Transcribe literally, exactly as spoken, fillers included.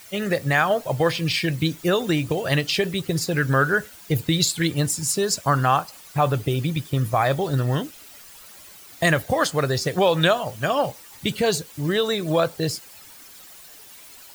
saying that now abortion should be illegal and it should be considered murder if these three instances are not how the baby became viable in the womb? And of course, what do they say? Well, no, no, because really what this